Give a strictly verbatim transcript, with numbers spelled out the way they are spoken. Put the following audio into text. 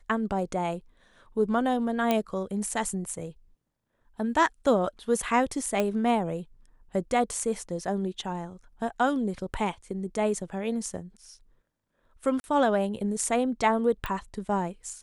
and by day, with monomaniacal incessancy. And that thought was how to save Mary, her dead sister's only child, her own little pet in the days of her innocence, from following in the same downward path to vice.